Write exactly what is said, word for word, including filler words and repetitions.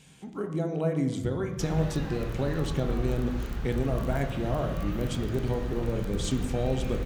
A number of young ladies, very talented uh, players coming in and in our backyard. We mentioned the Good Hope girl of uh, Sioux Falls, but